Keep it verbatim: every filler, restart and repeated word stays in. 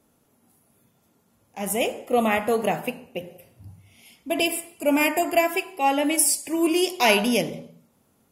as a chromatographic pick. But if chromatographic column is truly ideal,